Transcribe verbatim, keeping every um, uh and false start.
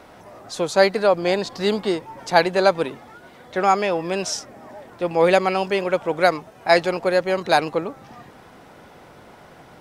Society main stream की छाड़देला परी तेणु आम वुमेन्स जो महिला मानक गोटे प्रोग्राम आयोजन करने प्लान कलु।